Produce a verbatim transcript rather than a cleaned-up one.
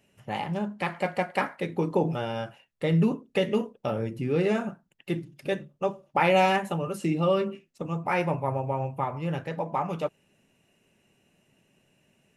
rãng á, cắt cắt cắt cắt cái cuối cùng là cái nút cái nút ở dưới á, cái cái nó bay ra xong rồi nó xì hơi, xong nó bay vòng vòng vòng vòng vòng, vòng như là cái bong bóng ở trong